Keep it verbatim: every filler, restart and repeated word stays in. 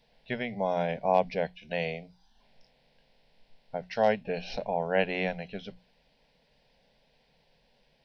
giving my object a name. I've tried this already and it gives a